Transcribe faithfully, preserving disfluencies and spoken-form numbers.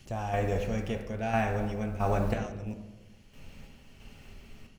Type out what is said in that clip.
จ่ายเดี๋ยวช่วยเก็บก็ได้วันนี้วันพระวันเจ้านะมึง